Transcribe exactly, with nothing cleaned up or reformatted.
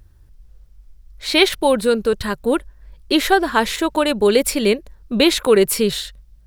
শেষ পর্যন্ত ঠাকুর ঈষৎ হাস্য করে বলেছিলেন, বেশ করেছিস।